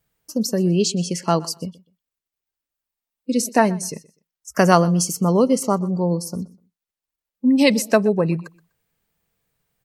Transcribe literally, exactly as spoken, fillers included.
свою вещь миссис Хауксби. «Перестаньте», — сказала миссис Маллови слабым голосом. «У меня без того болит».